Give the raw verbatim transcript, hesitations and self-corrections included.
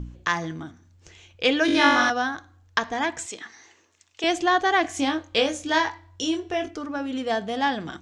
alma. Él lo llamaba ataraxia. ¿Qué es la ataraxia? Es la imperturbabilidad del alma.